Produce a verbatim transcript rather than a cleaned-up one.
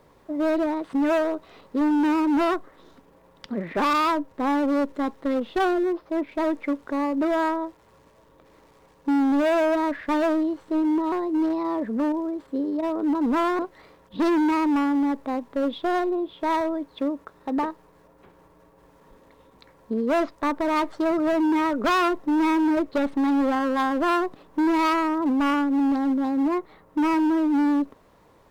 vyresnių į namų. Žada rytą tušėlis su šalčiuką duo. Nei aš eisinu, nei aš būsi jau namo. Žinoma, mano tatušėlis šalčiuką duo. Jis paprašė miegot, nenukės man jo lava. Ne, man, ne, ne, ne, man